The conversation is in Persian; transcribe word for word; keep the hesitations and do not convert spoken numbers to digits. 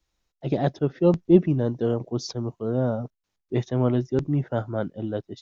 اگه اطرافیام ببینن دارم غصه میخورم به احتمال زیاد می‌فهمن علتش چیه.